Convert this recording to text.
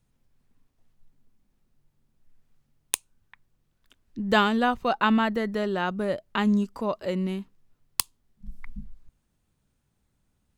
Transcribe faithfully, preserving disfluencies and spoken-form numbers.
Dan la ƒe amadede le abe anyikɔ ene.